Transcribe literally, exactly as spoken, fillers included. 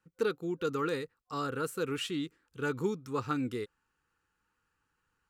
ಚಿತ್ರಕೂಟದೊಳೆ ಆ ರಸ ಋಷಿ ರಘೂದ್ವಹಂಗೆ